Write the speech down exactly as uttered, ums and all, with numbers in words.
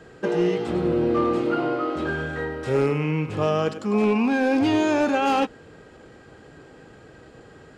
Hatiku, tempatku menyerah.